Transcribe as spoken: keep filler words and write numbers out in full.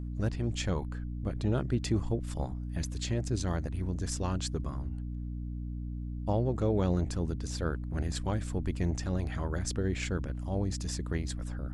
Let him choke, but do not be too hopeful, as the chances are that he will dislodge the bone. All will go well until the dessert, when his wife will begin telling how raspberry sherbet always disagrees with her.